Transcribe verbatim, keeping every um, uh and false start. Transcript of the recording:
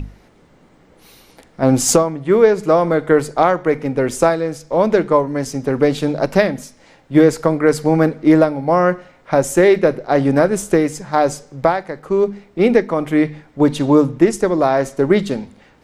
And some U S lawmakers are breaking their silence on their government's intervention attempts. U S Congresswoman Ilhan Omar has said that the United States has backed a coup in the country which will destabilize the region.